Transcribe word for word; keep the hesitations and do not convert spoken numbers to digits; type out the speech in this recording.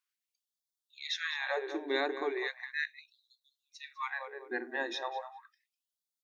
Inozoak erantzun beharko liekete, etxekoaren bermea izango nuke.